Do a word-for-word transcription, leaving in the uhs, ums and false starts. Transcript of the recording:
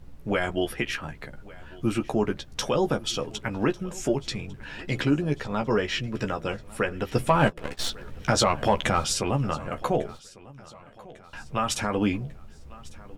Werewolf Hitchhiker was recorded twelve episodes and written fourteen, including a collaboration with another friend of the fireplace, as our podcast's alumni are called. Last Halloween,